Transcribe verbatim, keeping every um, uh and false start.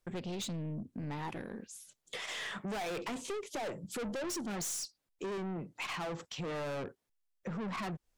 purification matters. Right. I think that for those of us in healthcare who have